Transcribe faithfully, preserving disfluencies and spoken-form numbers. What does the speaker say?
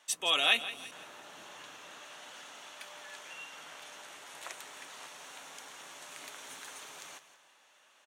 Spot, eh?